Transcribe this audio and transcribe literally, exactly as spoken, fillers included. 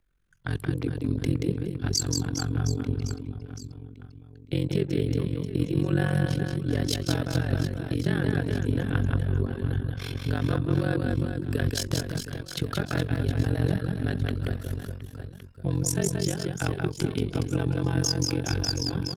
atudde ku ntebe asoma amawulire. Entebe eno eri mu langi ya kipaapaali era nga erina amagulu ana, ng'amagulu abiri ga kitaka kyokka abiri amalala maddugavu. Omusajja akutte empapula mu maaso ge asoma